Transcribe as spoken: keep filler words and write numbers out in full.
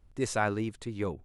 This I leave to you.